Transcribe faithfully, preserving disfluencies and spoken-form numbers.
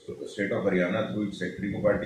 So the state of Haryana through its secretary को party